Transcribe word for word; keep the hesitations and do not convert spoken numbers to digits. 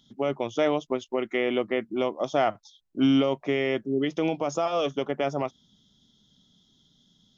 tipo de consejos, pues porque lo que, lo, o sea, lo que tuviste en un pasado es lo que te hace más